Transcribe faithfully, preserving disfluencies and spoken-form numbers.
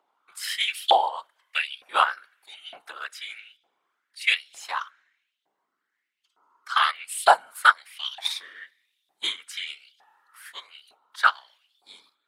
弃佛本愿功德经卷下。唐三藏法师译经奉诏译。